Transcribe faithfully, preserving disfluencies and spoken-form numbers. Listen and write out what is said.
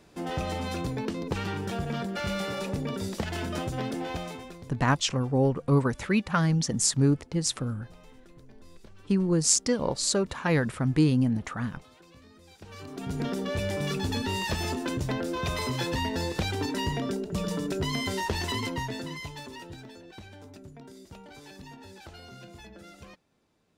The bachelor rolled over three times and smoothed his fur. He was still so tired from being in the trap.